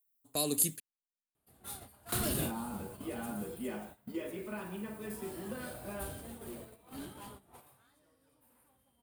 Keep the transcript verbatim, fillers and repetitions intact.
Paulo, que piada, piada, piada. E ali pra mim já foi a segunda. Uh...